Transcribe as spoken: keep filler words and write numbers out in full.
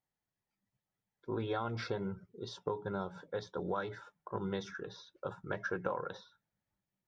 Leontion is spoken of as the wife or mistress of Metrodorus.